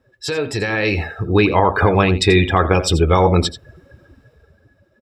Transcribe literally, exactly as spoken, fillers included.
So today we are going to talk about some developments